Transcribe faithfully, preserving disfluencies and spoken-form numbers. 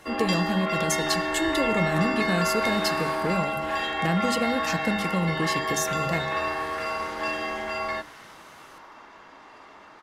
때 영향을 받아서 집중적으로 많은 비가 쏟아지겠고요. 남부지방은 가끔 비가 오는 곳이 있겠습니다.